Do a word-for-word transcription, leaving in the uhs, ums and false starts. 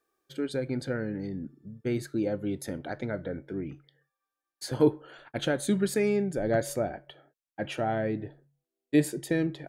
or second turn in basically every attempt. I think I've done three. So I tried Super Saiyans, I got slapped. I tried this attempt,